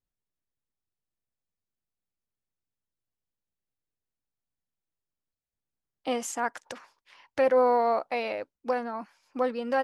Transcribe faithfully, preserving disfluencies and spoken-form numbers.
Exacto. Pero, eh, bueno, volviendo